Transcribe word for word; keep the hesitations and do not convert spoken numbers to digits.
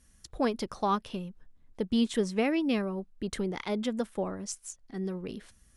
point to Claw Cape. The beach was very narrow between the edge of the forests and the reef.